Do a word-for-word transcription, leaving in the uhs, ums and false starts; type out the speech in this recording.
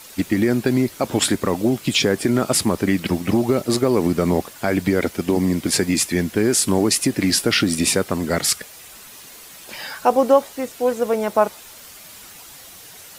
эпилентами, а после прогулки тщательно осмотреть друг друга с головы до ног. Альберт Домнин при содействии эн тэ эс, новости триста шестьдесят, Ангарск. Об удобстве использования портала